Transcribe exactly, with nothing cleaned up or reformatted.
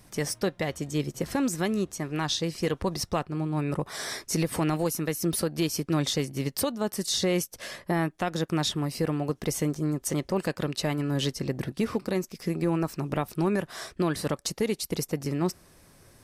сто пять и девять эф эм. Звоните в наши эфиры по бесплатному номеру телефона восемь восемьсот десять ноль шесть девятьсот двадцать шесть. Также к нашему эфиру могут присоединиться не только крымчане, но и жители других украинских регионов, набрав номер ноль сорок четыре четыреста девяносто.